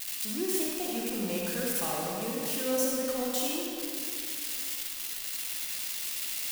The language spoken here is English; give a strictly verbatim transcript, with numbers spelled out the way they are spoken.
Do you think that you can make her follow you, heroes of the cold chain?